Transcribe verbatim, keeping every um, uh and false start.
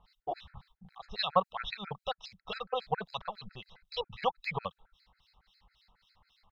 আপনি আমার পাশের লোকটা চিৎকার করে ফোনে কথা বলতে, তো বিরক্তিকর।